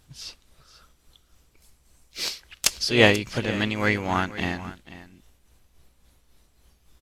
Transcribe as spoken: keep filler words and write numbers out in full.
So yeah, you can put him anywhere you want, and